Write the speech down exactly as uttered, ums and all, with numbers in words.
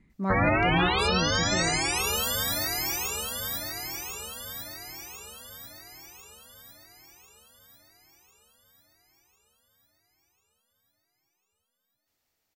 Margaret did not seem to hear.